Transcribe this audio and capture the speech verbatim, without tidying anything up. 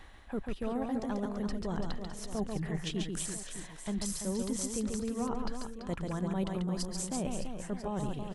Her pure and eloquent blood spoke in her cheeks, and so distinctly wrought that one might almost say her body